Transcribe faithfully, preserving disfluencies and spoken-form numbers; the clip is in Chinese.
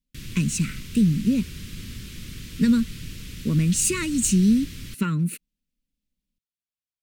按下订阅。那么我们下一集仿佛